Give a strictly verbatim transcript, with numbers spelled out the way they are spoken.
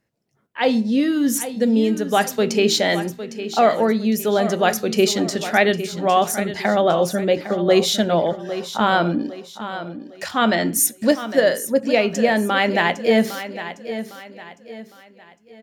I use I the means use of blaxploitation or, or use the lens of blaxploitation to try to draw some parallels or make relational um, um, comments with the with the idea in mind that if